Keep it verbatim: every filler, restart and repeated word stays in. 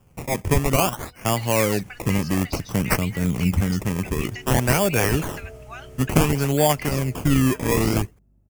I'll print it off. How hard can it be to print something in twenty twenty-three? Well, nowadays, you can't even walk into a